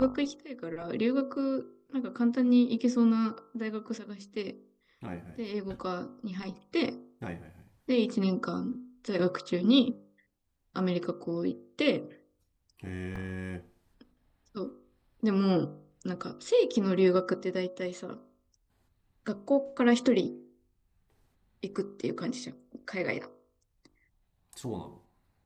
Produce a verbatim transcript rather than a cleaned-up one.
学行きたいから、留学、なんか簡単に行けそうな大学探して、はいはい、で、英語科に入って、はいはいはい、で、いちねんかん在学中にアメリカ校行って、へー。そう。でも、なんか、正規の留学って大体さ、学校から一人行くっていう感じじゃん。海外だ。そうなの？